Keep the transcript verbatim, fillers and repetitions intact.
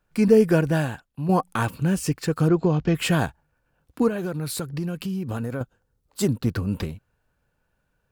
किँदै गर्दा म आफ्ना शिक्षकहरूको अपेक्षा पुरा गर्न सक्दिनँ कि भनेर चिन्तित हुन्थेँ।